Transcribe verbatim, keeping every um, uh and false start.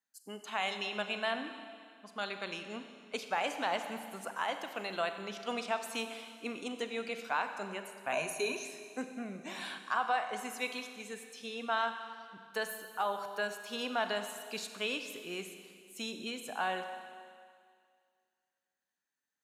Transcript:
Teilnehmerinnen, muss mal überlegen. Ich weiß meistens das Alter von den Leuten nicht drum. Ich habe sie im Interview gefragt und jetzt weiß ich's. Aber es ist wirklich dieses Thema, das auch das Thema des Gesprächs ist. Sie ist als